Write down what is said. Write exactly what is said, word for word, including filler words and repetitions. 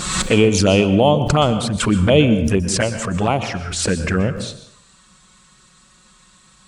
It is a long time since we bathed in Sanford Lasher, said Durrance.